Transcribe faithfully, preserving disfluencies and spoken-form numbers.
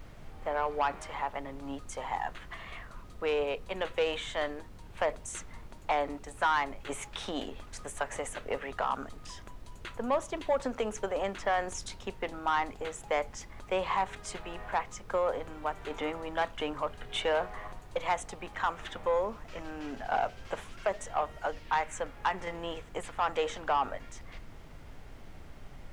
that I want to have and I need to have, where innovation, fit, and design is key to the success of every garment. The most important things for the interns to keep in mind is that they have to be practical in what they're doing. We're not doing haute couture. It has to be comfortable in uh, the fit of an item underneath is a foundation garment.